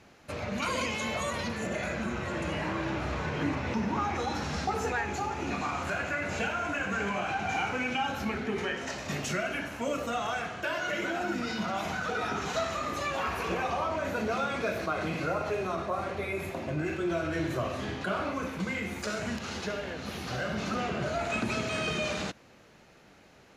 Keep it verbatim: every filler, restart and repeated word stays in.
What's everyone talking about? Settle down, everyone. I have an announcement to make. The dreaded Futha are attacking us. They're always annoying us by interrupting our parties and ripping our limbs off. Come with me, savage giant. I am trouble.